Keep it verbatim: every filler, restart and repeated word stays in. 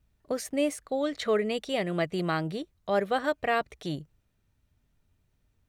उसने स्कूल छोड़ने की अनुमति माँगी और वह प्राप्त की।